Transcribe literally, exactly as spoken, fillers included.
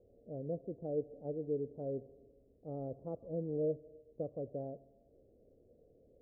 uh, nested types, aggregated types, uh, top-end lists, stuff like that.